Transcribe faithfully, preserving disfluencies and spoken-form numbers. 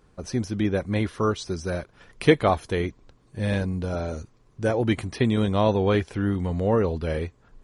It seems to be that May first is that kickoff date, and uh, that will be continuing all the way through Memorial Day.